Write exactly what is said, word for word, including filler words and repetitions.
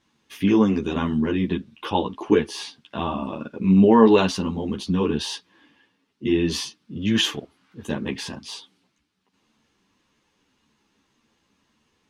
feeling that I'm ready to call it quits, uh, more or less at a moment's notice, is useful, if that makes sense.